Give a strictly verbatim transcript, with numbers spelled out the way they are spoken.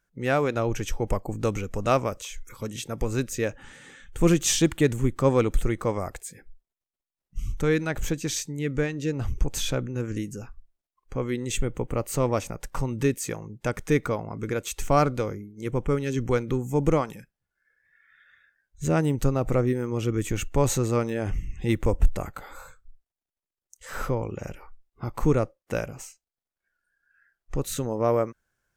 Miały nauczyć chłopaków dobrze podawać, wychodzić na pozycję, tworzyć szybkie dwójkowe lub trójkowe akcje. To jednak przecież nie będzie nam potrzebne w lidze. Powinniśmy popracować nad kondycją i taktyką, aby grać twardo i nie popełniać błędów w obronie. Zanim to naprawimy, może być już po sezonie i po ptakach. Cholera, akurat teraz. Podsumowałem.